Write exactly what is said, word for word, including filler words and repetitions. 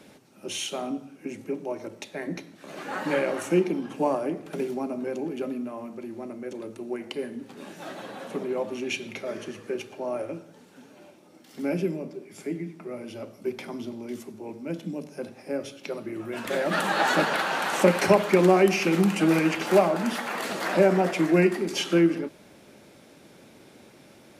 a son who's built like a tank. Now, if he can play, and he won a medal, he's only nine, but he won a medal at the weekend from the opposition coach's best player. Imagine what, if he grows up and becomes a lead footballer, imagine what that house is going to be rent out for, for copulation to these clubs. How much a week Steve's going to